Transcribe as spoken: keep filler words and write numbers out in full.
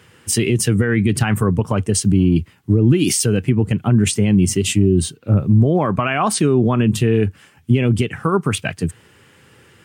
It's a, it's a very good time for a book like this to be released so that people can understand these issues uh, more. But I also wanted to, you know, get her perspective.